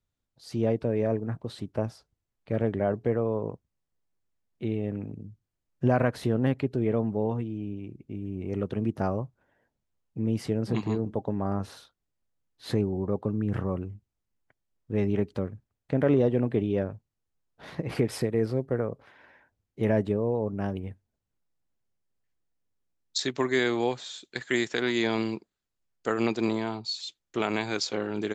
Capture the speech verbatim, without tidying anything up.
Sí hay todavía algunas cositas que arreglar, pero en las reacciones que tuvieron vos y, y el otro invitado me hicieron sentir Ujú. un poco más seguro con mi rol de director, que en realidad yo no quería ejercer eso, pero era yo o nadie. Sí, porque vos escribiste el guión, pero no tenías planes de ser el